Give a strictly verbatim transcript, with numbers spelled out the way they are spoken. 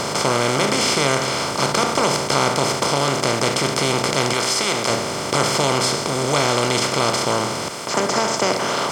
So maybe share a couple of type of content that you think and you've seen that performs well on each platform. Fantastic.